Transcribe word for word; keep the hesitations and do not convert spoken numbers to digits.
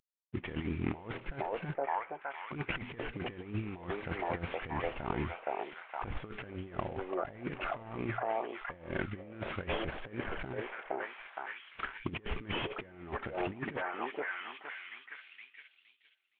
mit der linken Maustaste und klicke jetzt mit der linken Maustaste das Fenster an. Das wird dann hier auch eingetragen, äh, Windows rechtes Fenster. Und jetzt möchte ich gerne noch das linke